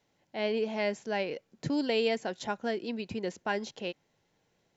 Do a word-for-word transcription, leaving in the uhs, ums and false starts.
and it has like two layers of chocolate in between the sponge cake